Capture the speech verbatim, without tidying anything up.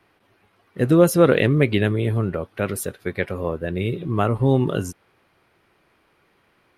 އެދުވަސްވަރު އެންމެ ގިނަ މީހުން ޑޮކްޓަރ ސެޓިފިކޭޓު ހޯދަނީ މަރްޙޫމް